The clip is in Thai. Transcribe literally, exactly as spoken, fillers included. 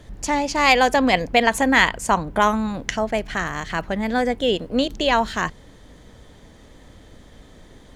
ใช่ๆเราจะเหมือนเป็นลักษณะส่องกล้องเข้าไปผ่าค่ะเพราะฉะนั้นเราจะกรีดนิดเดียวค่ะ